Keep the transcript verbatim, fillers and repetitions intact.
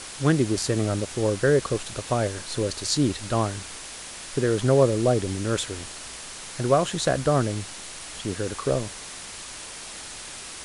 Wendy was sitting on the floor very close to the fire so as to see to darn, for there was no other light in the nursery, and while she sat darning, she heard a crow.